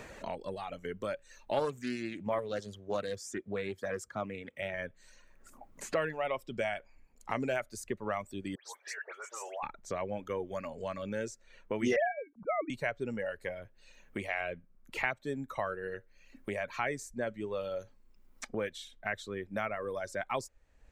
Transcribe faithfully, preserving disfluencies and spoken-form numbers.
all, a lot of it, but all of the Marvel Legends What If wave that is coming, and starting right off the bat, I'm going to have to skip around through these because this is a lot, so I won't go one-on-one on this, but we yeah. had Captain America, we had Captain Carter, we had Heist Nebula, which actually, now that I realize that, I'll